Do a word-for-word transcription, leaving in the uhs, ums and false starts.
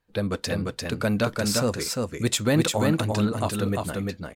September tenth to conduct, conduct a survey, survey which went which on went until, until after midnight. After midnight.